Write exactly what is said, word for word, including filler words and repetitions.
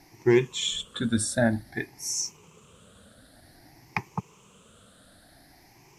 Bridge to the sand pits.